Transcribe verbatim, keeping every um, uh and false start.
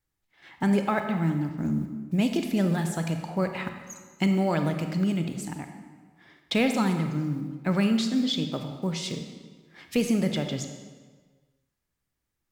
And the art around the room make it feel less like a courthouse and more like a community center. Chairs line the room, arranged in the shape of a horseshoe, facing the judges.